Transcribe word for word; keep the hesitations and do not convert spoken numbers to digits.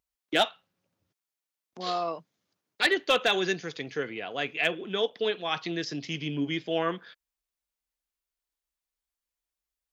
Yep. Whoa. I just thought that was interesting trivia. Like, at no point watching this in T V movie form